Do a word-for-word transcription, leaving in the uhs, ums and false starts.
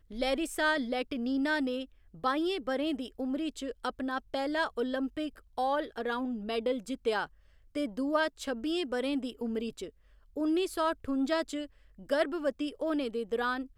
Larissa Latynina ने बाइयें ब'रें दी उमरी च अपना पैह्‌ला ओलंपिक आल अराउंड मैडल जित्तेआ ते दूआ छब्बियें ब'रें दी उमरी च, उन्नी सौ ठुं'जा च गर्भवती होने दे दुरान।